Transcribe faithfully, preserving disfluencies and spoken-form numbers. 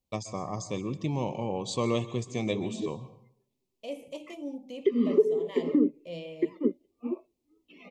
hasta, hasta el último o solo es cuestión de gusto? Es, este es un tip personal. Eh,